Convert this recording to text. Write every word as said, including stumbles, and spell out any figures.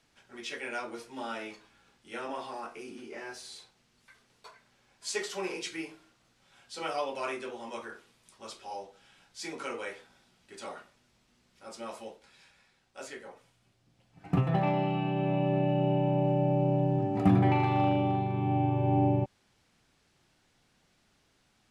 I'm going to be checking it out with my Yamaha A E S six twenty H B semi-hollow body double humbucker Les Paul single cutaway guitar. That's a mouthful. Let's get going.